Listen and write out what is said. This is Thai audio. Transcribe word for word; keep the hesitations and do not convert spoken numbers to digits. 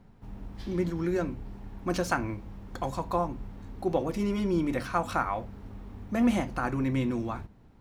ไม่รู้เรื่องมันจะสั่งเอาข้าวกล้องกูบอกว่าที่นี่ไม่มีมีแต่ข้าวขาวแม่งไม่แหกตาดูในเมนูวะ